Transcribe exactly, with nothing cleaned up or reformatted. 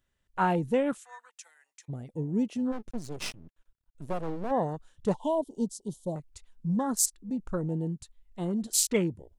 I therefore return to my original position, that a law, to have its effect, must be permanent and stable.